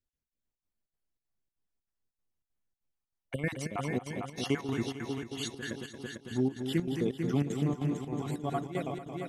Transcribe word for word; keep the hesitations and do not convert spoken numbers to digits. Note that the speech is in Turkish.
Evet, evet, şey oluyor, işte bu kimdi? Cumhurbaşkanı vardı ya,